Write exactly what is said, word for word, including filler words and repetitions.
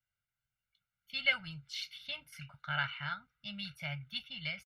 tilawin ttcetkint seg uqraḥ-a imi yettɛeddi tilas